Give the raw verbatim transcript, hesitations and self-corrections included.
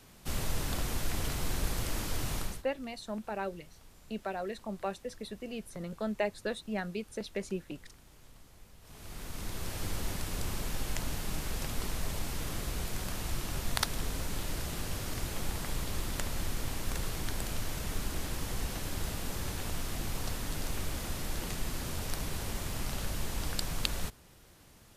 Els termes són paraules i paraules compostes que s'utilitzen en contextos i àmbits específics.